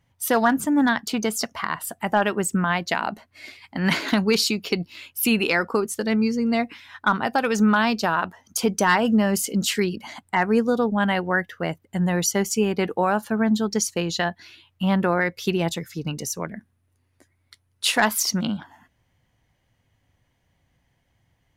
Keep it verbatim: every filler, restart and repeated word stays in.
So once in the not too distant past, I thought it was my job, and I wish you could see the air quotes that I'm using there. Um, I thought it was my job to diagnose and treat every little one I worked with and their associated oropharyngeal dysphagia and or pediatric feeding disorder. Trust me.